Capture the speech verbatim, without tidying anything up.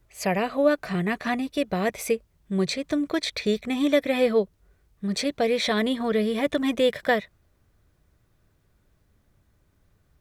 सड़ा हुआ खाना खाने के बाद से मुझे तुम कुछ ठीक नहीं लग रहे हो। मुझे परेशानी हो रही है तुम्हें देखकर।